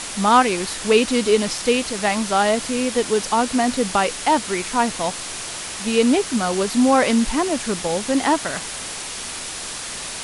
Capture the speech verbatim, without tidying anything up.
Marius waited in a state of anxiety that was augmented by every trifle. The enigma was more impenetrable than ever.